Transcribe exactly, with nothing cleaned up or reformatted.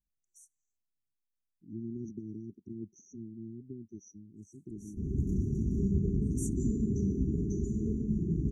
Não mais barato, tradicional, é bom ter sim, é sempre bom.